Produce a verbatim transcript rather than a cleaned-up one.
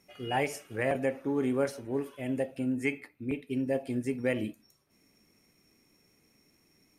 lies where the two rivers Wolf and the Kinzig meet in the Kinzig valley.